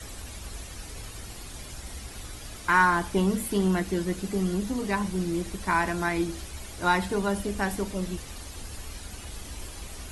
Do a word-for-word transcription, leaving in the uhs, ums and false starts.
Ah, tem sim, Matheus. Aqui tem muito lugar bonito, cara, mas eu acho que eu vou aceitar seu convite.